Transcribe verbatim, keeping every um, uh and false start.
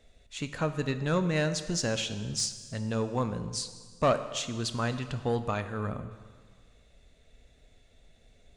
She coveted no man's possessions and no woman's, but she was minded to hold by her own.